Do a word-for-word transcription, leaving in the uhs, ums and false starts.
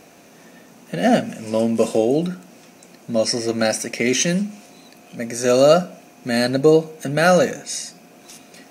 And M, and lo and behold, muscles of mastication, maxilla, mandible, and malleus.